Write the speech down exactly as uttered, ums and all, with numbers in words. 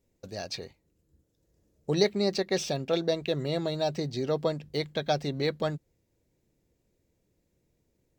વધ્યા છે. ઉલ્લેખનીય છે કે સેન્ટ્રલ બેન્કે મે મહિનાથી ઝીરો પોઈન્ટ એક ટકાથી બે પોઈન્ટ